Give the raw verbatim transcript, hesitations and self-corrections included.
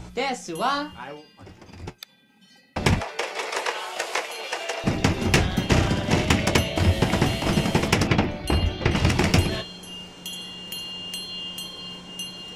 ですわ。